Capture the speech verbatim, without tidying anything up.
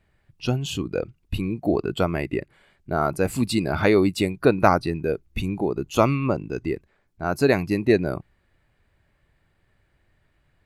专属的苹果的专卖店。那在附近呢，还有一间更大间的苹果的专门的店。那这两间店呢，